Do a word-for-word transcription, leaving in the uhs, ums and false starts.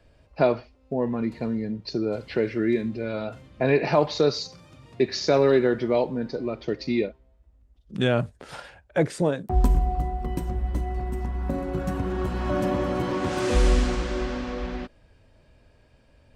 have more money coming into the treasury, and uh, and it helps us accelerate our development at La Tortilla. Yeah, excellent.